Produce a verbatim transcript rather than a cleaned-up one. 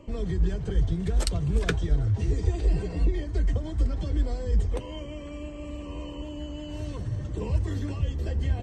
Ноги для трекинга по дну океана. Это кого-то напоминает. Кто проживает на дне?